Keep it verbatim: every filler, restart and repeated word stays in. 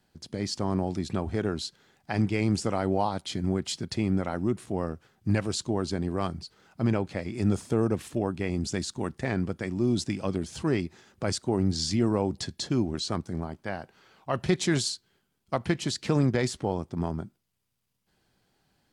It's based on all these no-hitters and games that I watch in which the team that I root for never scores any runs. I mean, okay, in the third of four games, they scored ten, but they lose the other three by scoring zero to two or something like that. Our pitchers, our pitchers killing baseball at the moment.